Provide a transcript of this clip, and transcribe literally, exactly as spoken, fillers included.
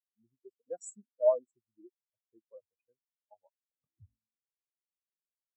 Merci d'avoir vu cette vidéo. À très vite pour la prochaine. Au revoir.